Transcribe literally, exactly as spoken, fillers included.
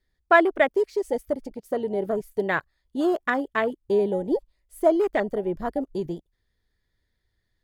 పలు ప్రత్యక్ష శస్త్రచికిత్సలు నిర్వహిస్తున్న ఏఐఐఏలోని శల్యతంత్ర విభాగం ఇది.